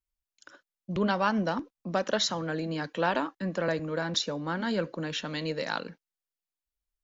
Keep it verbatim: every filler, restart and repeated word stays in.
D'una banda, va traçar una línia clara entre la ignorància humana i el coneixement ideal.